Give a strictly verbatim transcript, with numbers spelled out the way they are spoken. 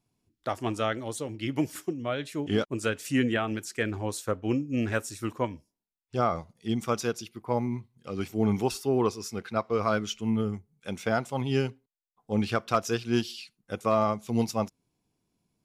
darf man sagen, aus der Umgebung von Malchow ja. und seit vielen Jahren mit Scanhouse verbunden. Herzlich willkommen. Ja, ebenfalls herzlich willkommen. Also ich wohne in Wustrow, das ist eine knappe halbe Stunde entfernt von hier. Und ich habe tatsächlich etwa fünfundzwanzig